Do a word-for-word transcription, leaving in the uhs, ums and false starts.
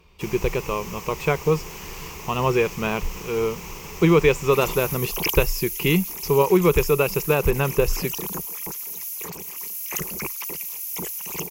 titeket a, a tagsághoz, hanem azért, mert ö, úgy volt, hogy ezt az adást lehet nem is tesszük ki. Szóval úgy volt, hogy ezt az adást ezt lehet, hogy nem tesszük